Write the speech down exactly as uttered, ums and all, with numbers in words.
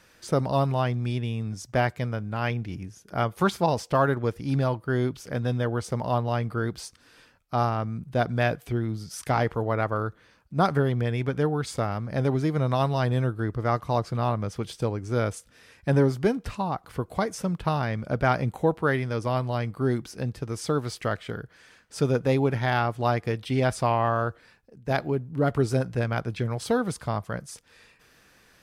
some online meetings back in the nineties. Uh, first of all, it started with email groups, and then there were some online groups um, that met through Skype or whatever. Not very many, but there were some. And there was even an online intergroup of Alcoholics Anonymous, which still exists. And there has been talk for quite some time about incorporating those online groups into the service structure so that they would have like a G S R that would represent them at the General Service Conference.